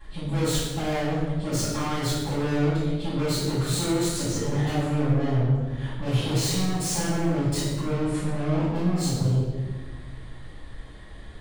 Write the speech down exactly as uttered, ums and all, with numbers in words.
He was pale, his eyes glowed, he was exhausted in every limb, but he seemed suddenly to breathe more easily.